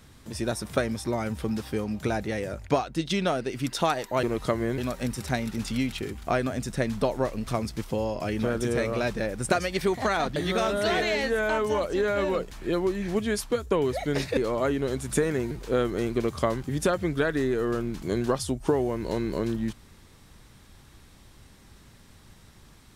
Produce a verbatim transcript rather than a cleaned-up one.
Obviously, that's a famous line from the film Gladiator. But did you know that if you type, "Are you not come in? You're not entertained" into YouTube, "Are you not entertained?" Dot Rotten comes before "Are you not entertained?" Gladiator. Does that make you feel proud? You can't see it. Yeah, what? Yeah, what? Yeah, what? You, what do you expect though? It's been, "Are you not entertaining?" Um, ain't gonna come. If you type in Gladiator and, and Russell Crowe on on on YouTube.